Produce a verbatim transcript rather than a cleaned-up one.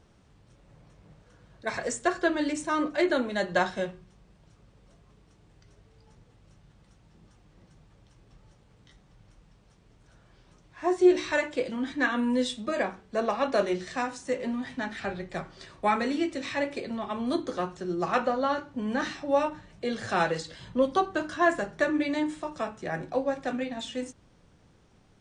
راح استخدم اللسان أيضا من الداخل. هذه الحركة إنه نحن عم نجبرها للعضلة الخافسة إنه نحن نحركها، وعملية الحركة إنه عم نضغط العضلات نحو الخارج. نطبق هذا التمرينين فقط، يعني أول تمرين عشرين